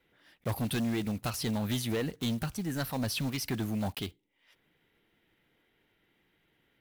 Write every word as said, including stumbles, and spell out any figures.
Leur contenu est donc partiellement visuel et une partie des informations risque de vous manquer.